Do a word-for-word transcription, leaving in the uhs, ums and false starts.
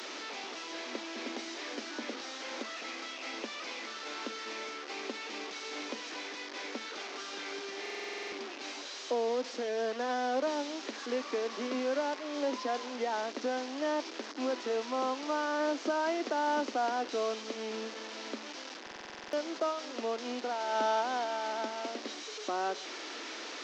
โอ้เธอน่ารักเหลือเกินที่รักและฉันอยากจะงัดเมื่อเธอมองมาสายตาสากลฉันต้องมนตราปาก